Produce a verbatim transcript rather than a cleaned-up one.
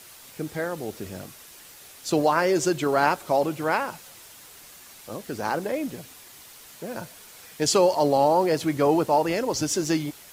comparable to him. So why is a giraffe called a giraffe? Well, because Adam named him. Yeah. And so along as we go with all the animals, this is a